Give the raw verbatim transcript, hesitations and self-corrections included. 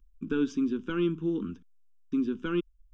Those things are very important. Things are very